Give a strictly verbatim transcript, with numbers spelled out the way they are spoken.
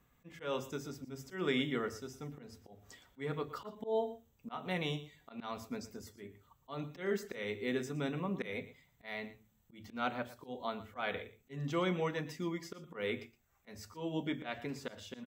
Trails, this is Mister Lee, your assistant principal. We have a couple, not many, announcements this week. On Thursday, it is a minimum day, and we do not have school on Friday. Enjoy more than two weeks of break, and school will be back in session